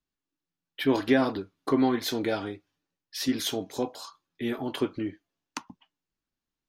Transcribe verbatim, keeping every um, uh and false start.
Tu regardes comment ils sont garés, s'ils sont propres et entretenus.